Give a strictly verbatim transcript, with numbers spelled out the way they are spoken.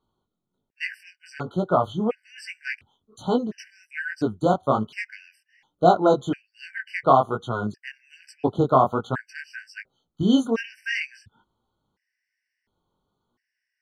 On kickoff, you were losing like ten to twelve yards of depth on kickoff. That led to longer kickoff returns and multiple kickoff return touchdowns. Like, these little things